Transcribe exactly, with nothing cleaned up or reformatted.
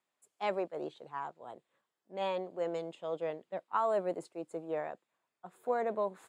Everybody should have one. Men, women, children, they're all over the streets of Europe. Affordable,